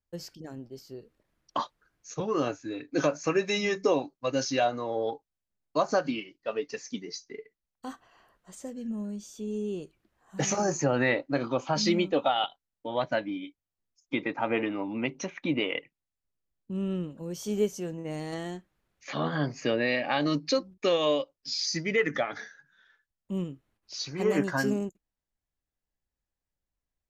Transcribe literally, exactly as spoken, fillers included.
好きなんです。あ、そうなんですね。なんか、それで言うと、私、あの、わさびがめっちゃ好きでして。あ、わさびも美味しい。そうではい。すよね。なんかこう、刺身うん。とか、こうわさびつけて食べるのめっちゃ好きで。うん、美味しいですよね。そうなんですよね。あの、ちょっと、痺れる感。うん。痺れ鼻る感。にツーン